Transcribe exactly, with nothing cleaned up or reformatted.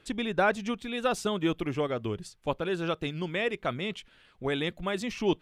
possibilidade de utilização de outros jogadores. Fortaleza já tem numericamente um elenco mais enxuto.